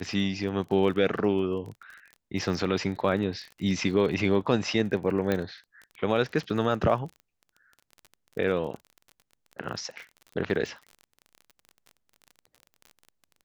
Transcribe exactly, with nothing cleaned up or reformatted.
Sí, sí, yo me puedo volver rudo y son solo cinco años y sigo, y sigo consciente por lo menos. Lo malo es que después no me dan trabajo, pero, pero no sé, prefiero esa.